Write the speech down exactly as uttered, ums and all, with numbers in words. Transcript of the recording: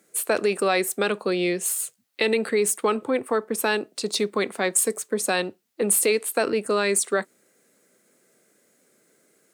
that legalized medical use and increased one point four percent to two point five six percent in states that legalized rec-